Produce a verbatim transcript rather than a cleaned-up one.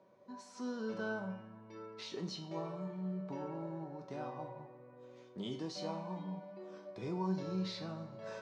似的深情忘不掉，你的笑对我一生